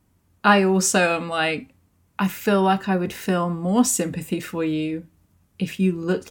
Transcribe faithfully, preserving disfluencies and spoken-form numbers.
I also am like, I feel like I would feel more sympathy for you if you looked